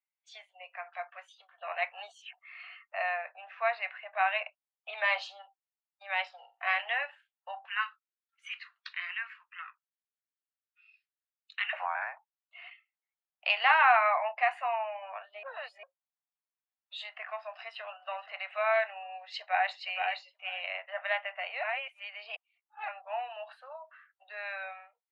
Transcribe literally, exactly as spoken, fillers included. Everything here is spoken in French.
mais comme pas possible dans la mission. Euh, une fois, j'ai préparé, imagine, imagine, un œuf au plat, c'est tout, un œuf au plat. Un œuf ouais. au plat. Et là, en cassant les œufs, j'étais concentrée sur, dans le téléphone ou je sais pas, j'étais, j'étais, j'avais la tête ailleurs et j'ai un grand morceau de,